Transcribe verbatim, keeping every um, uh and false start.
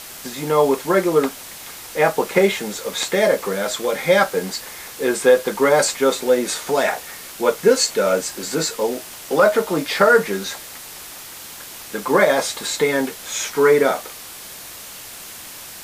As you know, with regular applications of static grass, what happens is that the grass just lays flat. What this does is this electrically charges the grass to stand straight up.